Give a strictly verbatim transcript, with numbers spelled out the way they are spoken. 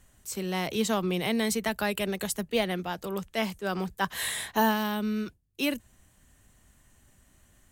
sille isommin. Ennen sitä kaiken näköistä pienempää tullut tehtyä, mutta äm, ir-